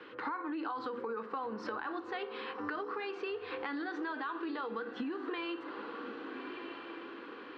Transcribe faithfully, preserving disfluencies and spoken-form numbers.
probably also for your phone. So I would say go crazy and let us know down below what you've made.